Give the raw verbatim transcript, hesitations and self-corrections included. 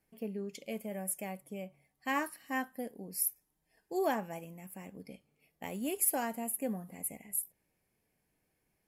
که لوچ اعتراض کرد که حق حق اوست. او اولین نفر بوده و یک ساعت است که منتظر است.